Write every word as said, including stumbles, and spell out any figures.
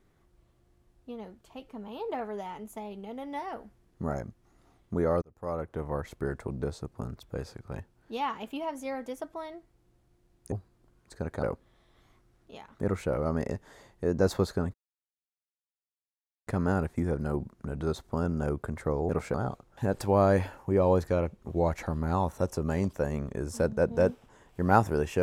you know, take command over that and say, no, no, no. Right. We are the product of our spiritual disciplines, basically. Yeah. If you have zero discipline, it's going to come. Yeah. It'll show. I mean, it, it, that's what's going to come out. If you have no, no discipline, no control, it'll show out. That's why we always got to watch our mouth. That's the main thing, is that, mm-hmm. that, that your mouth really shows.